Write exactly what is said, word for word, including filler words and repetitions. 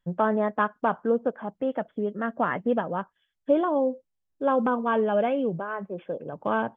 ตอนเนี้ยตักแบบรู้สึกแฮปปี้กับชีวิตมากกว่าที่แบบว่าเฮ้ยเราเราบางวันเราได้อยู่บ้านเฉยๆแล้วก็